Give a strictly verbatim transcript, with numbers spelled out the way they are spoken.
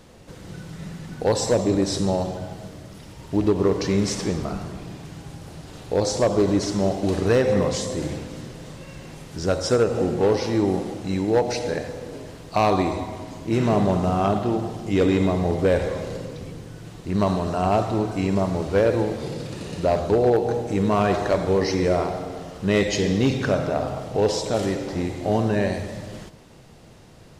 Oslabili smo u dobročinstvima, oslabili smo u revnosti za crkvu Božiju i uopšte, ali imamo nadu jer imamo veru. Imamo nadu i imamo veru da Bog i Majka Božja neće nikada ostaviti one